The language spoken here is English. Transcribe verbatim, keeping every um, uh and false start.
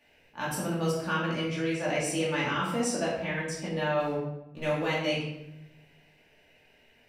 Um, some of the most common injuries that I see in my office so that parents can know, you know, when they